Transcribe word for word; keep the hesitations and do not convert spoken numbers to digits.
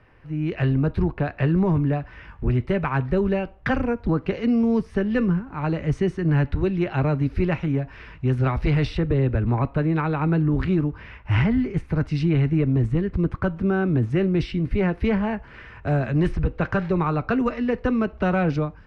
المتروكة المهملة واللي تابعة الدولة قررت وكأنه سلمها على أساس أنها تولي أراضي فلاحية يزرع فيها الشباب المعطلين على العمل وغيره. هل الاستراتيجية هذه ما زالت متقدمة، ما زال ماشيين فيها فيها آه نسبة تقدم على الأقل، وإلا تم التراجع؟